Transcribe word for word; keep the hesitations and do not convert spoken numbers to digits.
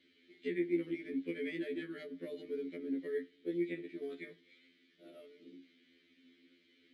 If you don't even put him in, I never have a problem with him coming to park, but you can if you want to. Um,